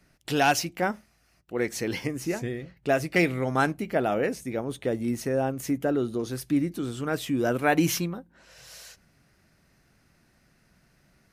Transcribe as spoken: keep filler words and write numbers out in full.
clásica por excelencia, sí. clásica y romántica a la vez, digamos que allí se dan cita los dos espíritus, es una ciudad rarísima.